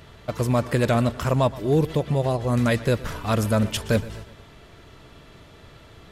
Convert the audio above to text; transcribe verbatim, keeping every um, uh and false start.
Кызматкерлер аны кармап оор токмок алганын айтып арызданып чыкты.